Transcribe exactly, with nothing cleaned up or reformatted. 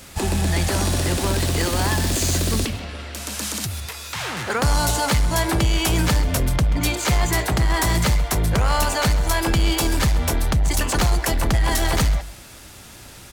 Найдем любовь и ласку. Розовый фламинго, дитя заката. Розовый фламинго, здесь танцевал когда-то.